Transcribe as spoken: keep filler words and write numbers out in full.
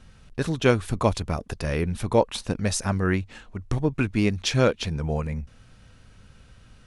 Little Joe forgot about the day and forgot that Miss Amory would probably be in church in the morning.